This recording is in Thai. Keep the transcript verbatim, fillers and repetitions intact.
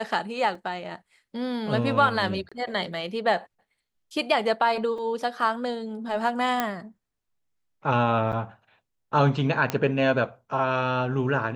ค่ะที่อยากไปอ่ะอืมเแล้วพี่บอลล่ะมีออประเทศไหนไหมที่แบบคิดอยากจะไปดูสักครั้งหนึ่งภายภาคหน้าอ่าเอาจริงๆนะอาจจะเป็นแนวแบบอ่าหรูหรา